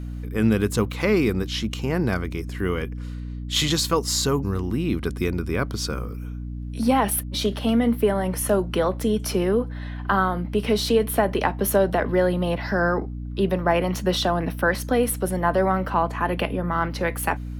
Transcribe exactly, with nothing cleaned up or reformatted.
and that it's okay and that she can navigate through it. She just felt so relieved at the end of the episode. Yes, she came in feeling so guilty too, um, because she had said the episode that really made her even write into the show in the first place was another one called How to Get Your Mom to Accept